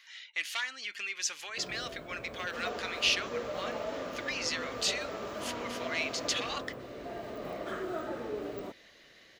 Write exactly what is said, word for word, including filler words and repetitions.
And finally, you can leave us a voicemail if you want to be part of an upcoming show at one three zero two, four four eight, talk.